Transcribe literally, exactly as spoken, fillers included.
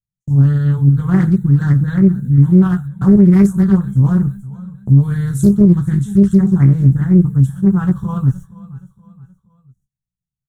والجواهر دي كلها، فاهم ان هم اول ناس بدأوا الحوار، وصوتهم ما كانش فيه خلاف عليه، فاهم، ما كانش فيه خلاف عليه خالص.